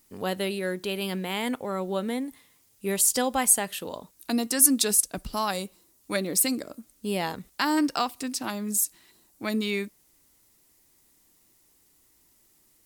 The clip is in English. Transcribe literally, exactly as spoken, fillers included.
Whether you're dating a man or a woman, you're still bisexual. And it doesn't just apply when you're single. Yeah. And oftentimes when you